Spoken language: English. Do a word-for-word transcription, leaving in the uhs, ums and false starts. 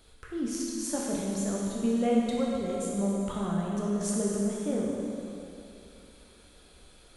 Priest suffered himself to be led to a place among pines on the slope of the hill.